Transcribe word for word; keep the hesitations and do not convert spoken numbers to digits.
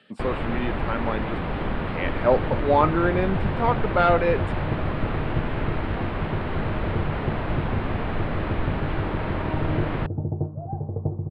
social media timeline just can't help but wandering in to talk about it.